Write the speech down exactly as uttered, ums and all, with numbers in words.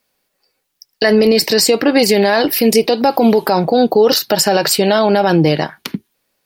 L'administració provisional fins i tot va convocar un concurs per seleccionar una bandera.